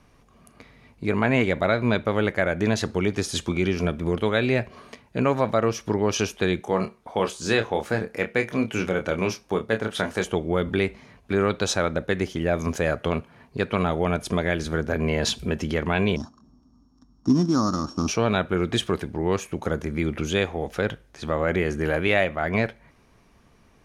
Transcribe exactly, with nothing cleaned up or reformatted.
Η Γερμανία, για παράδειγμα, επέβαλε καραντίνα σε πολίτες της που γυρίζουν από την Πορτογαλία, ενώ ο Βαβαρός Υπουργός Εσωτερικών Horst Seehofer επέκρινε τους Βρετανούς που επέτρεψαν χθες στο Wembley πληρότητα σαράντα πέντε χιλιάδων θεατών για τον αγώνα της Μεγάλης Βρετανίας με τη Γερμανία. Την ίδια ώρα, ωστόσο, ο αναπληρωτής πρωθυπουργός του κρατηδίου του Seehofer, της Βαβαρίας δηλαδή, Aiwanger,